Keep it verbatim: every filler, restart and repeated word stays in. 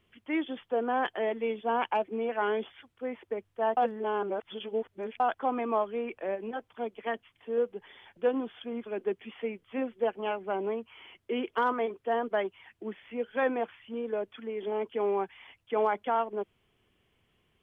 inviter justement euh, les gens à venir à un souper spectacle du jour de commémorer euh, notre gratitude de nous suivre depuis ces dix dernières années et en même temps, ben aussi remercier là, tous les gens qui ont qui ont à cœur notre